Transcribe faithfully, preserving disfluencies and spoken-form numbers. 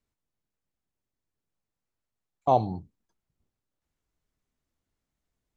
อ่อม